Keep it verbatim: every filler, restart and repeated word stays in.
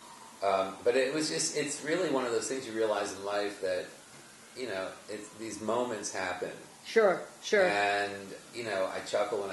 Um, but it was just, it's really one of those things you realize in life that, you know, it's, these moments happen. Sure, sure. And, you know, I chuckle when